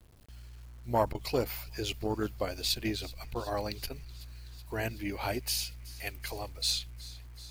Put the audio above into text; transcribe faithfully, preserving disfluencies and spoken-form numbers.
Marble Cliff is bordered by the cities of Upper Arlington, Grandview Heights, and Columbus.